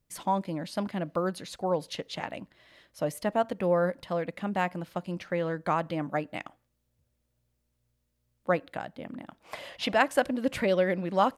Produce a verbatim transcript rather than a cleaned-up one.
honking or some kind of birds or squirrels chit-chatting. So I step out the door, tell her to come back in the fucking trailer goddamn right now. Right goddamn now. She backs up into the trailer and we lock